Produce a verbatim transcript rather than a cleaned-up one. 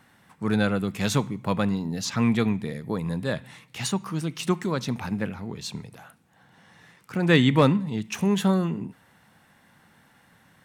우리나라도 계속 법안이 상정되고 있는데 계속 그것을 기독교가 지금 반대를 하고 있습니다. 그런데 이번 이 총선